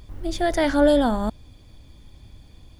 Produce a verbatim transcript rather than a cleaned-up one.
ไม่เชื่อใจเขาเลยเหรอ